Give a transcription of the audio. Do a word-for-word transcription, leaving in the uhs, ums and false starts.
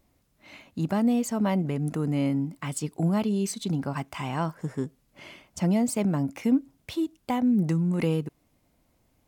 입안에서만 맴도는 아직 옹알이 수준인 것 같아요. 흐흐. 정연쌤만큼 피, 땀, 눈물에